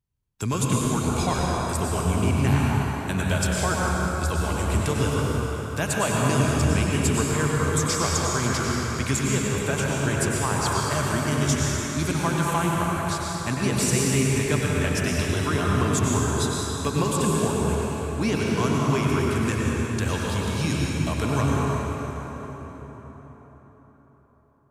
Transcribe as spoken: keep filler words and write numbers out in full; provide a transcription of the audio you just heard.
The most important part is the one you need now, and the best partner is the one who can deliver. That's why millions of maintenance and repair pros trust Grainger, because we have professional-grade supplies for every industry, even hard-to-find products, and we have same-day pickup and next-day delivery on most orders. But most importantly, we have an unwavering commitment to help keep you up and running.